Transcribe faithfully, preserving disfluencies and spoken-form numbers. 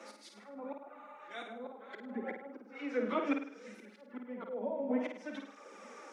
Ease and goodness. When we go home, we can sit